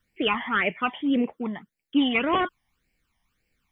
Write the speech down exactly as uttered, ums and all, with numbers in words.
เสียหายเพราะทีมคุณอ่ะกี่รอบ